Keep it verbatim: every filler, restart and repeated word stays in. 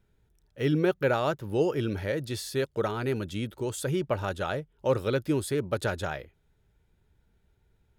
علمِ قراءت وہ علم ہے جس سے قرآن مجید کو صحیح پڑھا جائے اور غلطیوں سے بچا جائے۔